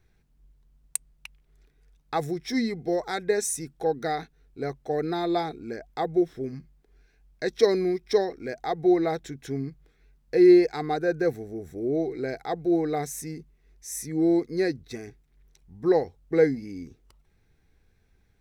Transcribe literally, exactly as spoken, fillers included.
Avutu yibɔ aɖe si kɔga le kɔ na la le abo ƒom. Etsɔ nu tsɔ le abo la tutum eye amadede vovovowo le abo la si siwo nye dze, blɔ kple ʋi.